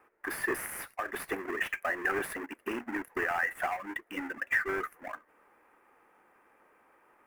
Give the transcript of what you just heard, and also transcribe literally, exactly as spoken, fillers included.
The cysts are distinguished by noticing the eight nuclei found in the mature form.